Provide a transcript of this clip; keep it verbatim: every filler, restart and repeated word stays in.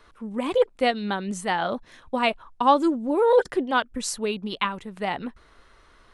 Credit them, ma'amselle. Why, all the world could not persuade me out of them.